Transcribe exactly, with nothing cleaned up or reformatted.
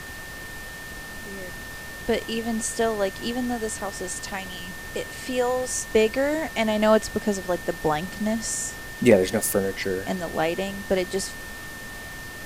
Weird. But even still, like, even though this house is tiny, it feels bigger, and I know it's because of, like, the blankness. Yeah, there's no furniture. And the lighting, but it just,